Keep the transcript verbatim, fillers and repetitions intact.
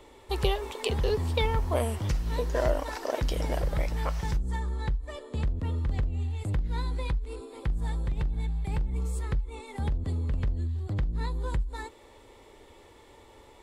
I get up to get to the camera. The girl don't feel like getting up right now.